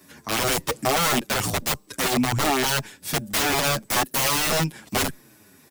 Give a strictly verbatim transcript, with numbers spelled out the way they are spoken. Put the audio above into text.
على تأمين الخطط المهمة في الدولة الآن